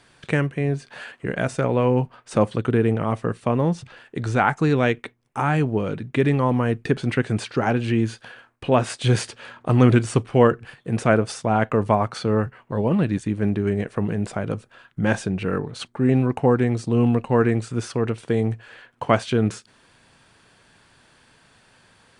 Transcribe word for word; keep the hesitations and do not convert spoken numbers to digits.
campaigns, your S L O, self-liquidating offer funnels, exactly like I would, getting all my tips and tricks and strategies plus just unlimited support inside of Slack or Voxer, or one lady's even doing it from inside of Messenger, screen recordings, Loom recordings, this sort of thing, questions.